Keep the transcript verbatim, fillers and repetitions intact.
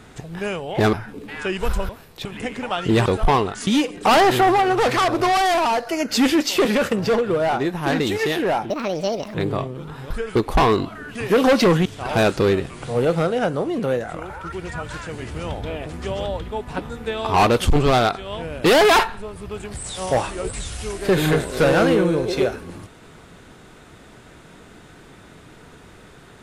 좋네요. 자 이번 전 지금 탱크를 많이隔矿了。咦，哎，双方人口差不多呀，这个局势确实很焦灼呀。离他还领先啊，离他还领先一点。人口，这矿人口九十一，还要多一点。我觉得可能离他农民多一点吧。好的，冲出来了。哎呀！哇，这是怎样的一种勇气啊！